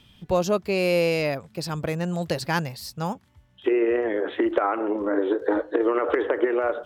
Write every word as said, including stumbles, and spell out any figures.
Suposo que, que se'n prenen moltes ganes, no? Sí, sí, tant. És, és una festa que les,